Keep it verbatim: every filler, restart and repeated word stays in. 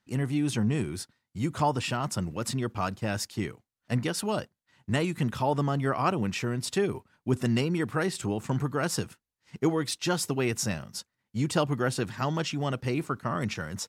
Interviews or news, you call the shots on what's in your podcast queue. And guess what? Now you can call them on your auto insurance too, with the Name Your Price tool from Progressive. It works just the way it sounds. You tell Progressive how much you want to pay for car insurance,